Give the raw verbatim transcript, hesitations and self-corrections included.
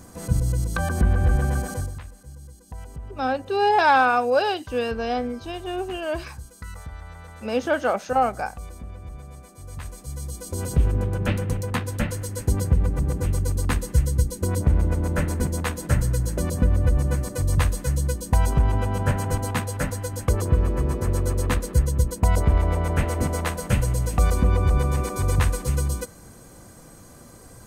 啊，对啊，我也觉得呀，你这就是没事找事儿干。